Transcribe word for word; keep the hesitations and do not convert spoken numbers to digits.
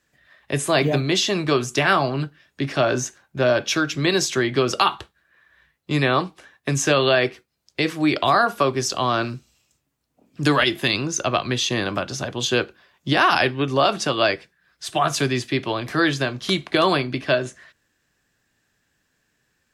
It's like yep. the mission goes down because the church ministry goes up, you know? And so, like, if we are focused on the right things about mission, about discipleship, yeah, I would love to, like, sponsor these people, encourage them, keep going, because